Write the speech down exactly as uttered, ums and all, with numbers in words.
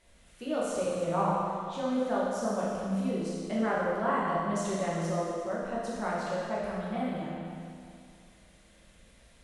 feel stately at all. She only felt somewhat confused, and rather glad that Mister Dennis Oglethorpe had surprised her by coming in again.